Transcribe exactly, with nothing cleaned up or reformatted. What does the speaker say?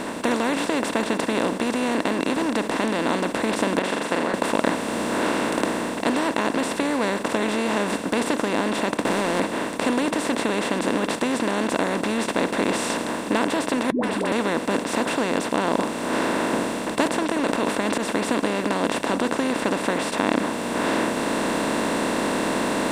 They're largely expected to be obedient and even dependent on the priests and bishops they work for. And that atmosphere where clergy have basically unchecked power can lead to situations in which these nuns are abused by priests, not just in terms of labor, but sexually as well. That's something that Pope Francis recently acknowledged publicly for the first time.